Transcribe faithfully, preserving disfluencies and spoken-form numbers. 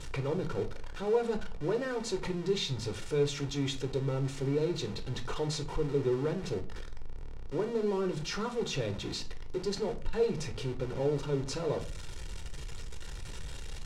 economical. However, when outer conditions have first reduced the demand for the agent and consequently the rental, when the line of travel changes, it does not pay to keep an old hotel up.